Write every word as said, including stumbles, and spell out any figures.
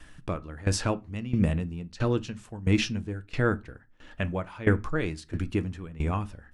Butler has helped many men in the intelligent formation of their character, and what higher praise could be given to any author?